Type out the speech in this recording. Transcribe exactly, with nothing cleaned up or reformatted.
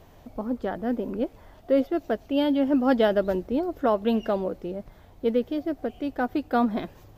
बहुत ज़्यादा देंगे तो इसमें पत्तियां जो है बहुत ज़्यादा बनती हैं और फ्लावरिंग कम होती है। ये देखिए इसमें पत्ती काफ़ी कम है,